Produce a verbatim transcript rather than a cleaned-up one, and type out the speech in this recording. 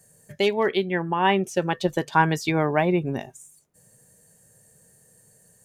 they were in your mind so much of the time as you were writing this?